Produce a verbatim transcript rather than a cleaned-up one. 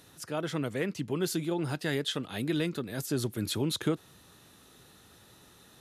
Das ist gerade schon erwähnt, die Bundesregierung hat ja jetzt schon eingelenkt und erste Subventionskürzungen